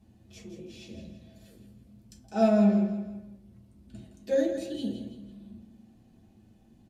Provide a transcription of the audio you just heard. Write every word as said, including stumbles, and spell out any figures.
tuition. Um, thirteen,